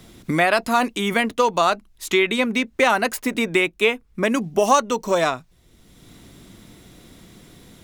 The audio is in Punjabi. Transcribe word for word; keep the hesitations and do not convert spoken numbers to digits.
ਮੈਰਾਥਨ ਈਵੈਂਟ ਤੋਂ ਬਾਅਦ ਸਟੇਡੀਅਮ ਦੀ ਭਿਆਨਕ ਸਥਿਤੀ ਦੇਖ ਕੇ ਮੈਨੂੰ ਬਹੁਤ ਦੁੱਖ ਹੋਇਆ।